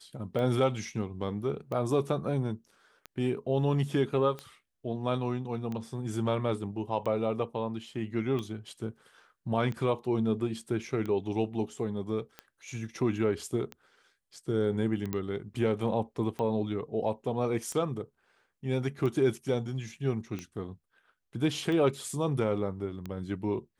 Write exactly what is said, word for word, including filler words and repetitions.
Yani benzer düşünüyorum ben de. Ben zaten aynen bir on on ikiye kadar online oyun oynamasına izin vermezdim. Bu haberlerde falan da şey görüyoruz ya, işte Minecraft oynadı, işte şöyle oldu, Roblox oynadı, küçücük çocuğa işte işte ne bileyim böyle bir yerden atladı falan oluyor. O atlamalar ekstrem de yine de kötü etkilendiğini düşünüyorum çocukların. Bir de şey açısından değerlendirelim bence bu.